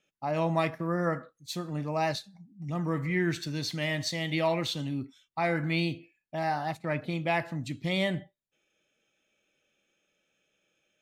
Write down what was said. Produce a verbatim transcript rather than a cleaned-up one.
I owe my career, certainly the last number of years, to this man, Sandy Alderson, who hired me uh, after I came back from Japan.